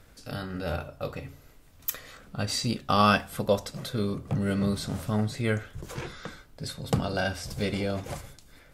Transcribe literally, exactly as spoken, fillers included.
And uh, okay, I see I forgot to remove some phones here. This was my last video.